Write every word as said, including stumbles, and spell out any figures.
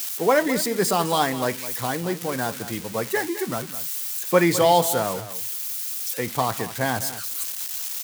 But whenever you see this online, like, kindly point out to people, like, yeah, he can run. But he's also a pocket passer.